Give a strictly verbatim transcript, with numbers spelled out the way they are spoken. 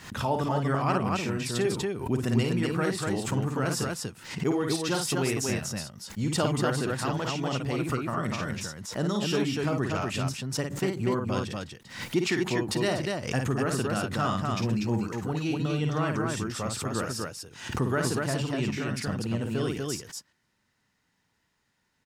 Call them on your auto insurance, too, with the Name Your Price tool from Progressive. It works just the way it sounds. You tell Progressive how much you want to pay for car insurance, and they'll show you coverage options that fit your budget. Get your quote today at Progressive dot com to join the over twenty-eight million drivers who trust Progressive. Progressive Casualty Insurance Company and Affiliates.